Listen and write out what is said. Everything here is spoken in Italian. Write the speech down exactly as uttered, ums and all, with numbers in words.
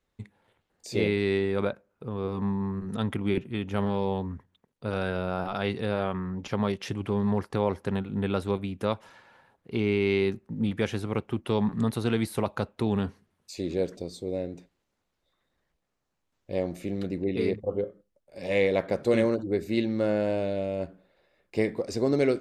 Sì. E vabbè, ehm, anche lui, eh, diciamo, eh, ha, ehm, diciamo, ha ceduto molte volte nel- nella sua vita e mi piace soprattutto, non so se l'hai visto, L'Accattone. Sì, certo, assolutamente. È un film di quelli che E, proprio... È L'Accattone è sì, uno di quei film eh, che qu- secondo me lo,